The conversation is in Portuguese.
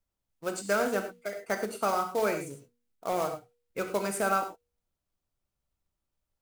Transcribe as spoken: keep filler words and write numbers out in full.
Vou te dar um exemplo. Quer, quer que eu te fale uma coisa? Ó, eu comecei a...